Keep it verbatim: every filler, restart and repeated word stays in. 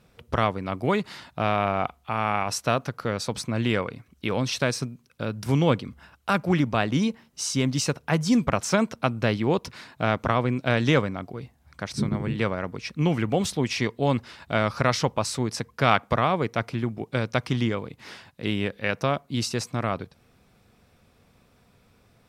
правой ногой, а остаток, собственно, левой. И он считается двуногим. А Кулибали семьдесят один процент отдает правой, левой ногой. Кажется, у него левая рабочая. Ну, в любом случае, он э, хорошо пасуется как правой, так и, любо, э, так и левой. И это, естественно, радует.